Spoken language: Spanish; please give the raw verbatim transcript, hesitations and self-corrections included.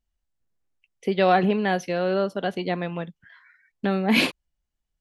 Si yo voy al gimnasio dos horas y ya me muero. No me imagino.